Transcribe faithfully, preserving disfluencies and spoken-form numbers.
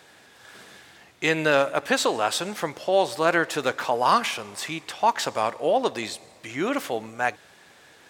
In the epistle lesson from Paul's letter to the Colossians, he talks about all of these beautiful mag-